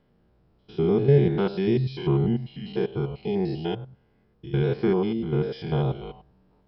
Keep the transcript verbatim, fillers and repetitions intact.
serait basé sur l'utilisateur keynésien et la théorie de l'esclavage.